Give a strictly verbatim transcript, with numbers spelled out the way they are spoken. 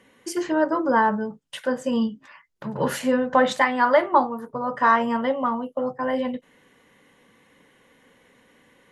Se o filme é dublado, tipo assim, o filme pode estar em alemão, eu vou colocar em alemão e colocar a legenda.